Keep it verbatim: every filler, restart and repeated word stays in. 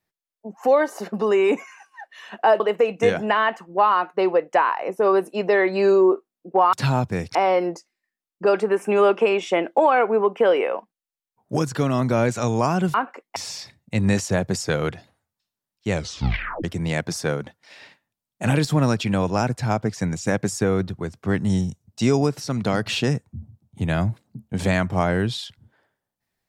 forcibly, uh, if they did yeah. not walk, they would die. So it was either you walk Topic. and go to this new location, or we will kill you. What's going on, guys? A lot of in this episode. Yes, in the episode. And I just want to let you know, a lot of topics in this episode with Brittany deal with some dark shit. You know, vampires,